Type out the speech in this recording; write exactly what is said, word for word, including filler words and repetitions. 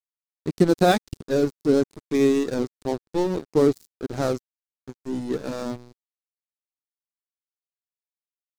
it can attack as uh, quickly as possible. Of course, it has the um,